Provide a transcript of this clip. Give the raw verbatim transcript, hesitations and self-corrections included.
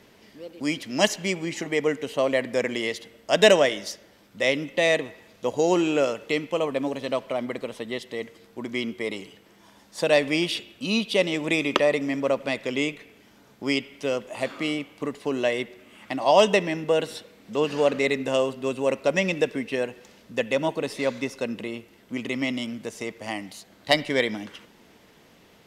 which must be, we should be able to solve at the earliest. Otherwise, the entire, the whole uh, temple of democracy Doctor Ambedkar suggested would be in peril. Sir, I wish each and every retiring member of my colleague with uh, happy, fruitful life, and all the members, those who are there in the house, those who are coming in the future, the democracy of this country will remain in the safe hands. Thank you very much.